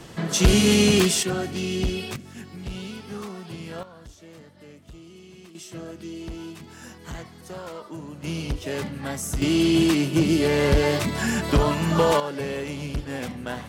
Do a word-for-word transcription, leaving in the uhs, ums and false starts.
چی شدی میدونی عاشق کی شدی؟ حتی اونی که مسیحیه دنبال این